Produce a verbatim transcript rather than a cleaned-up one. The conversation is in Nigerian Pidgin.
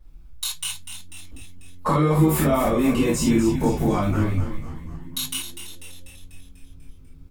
Colorful flower wey get yellow, purple and green.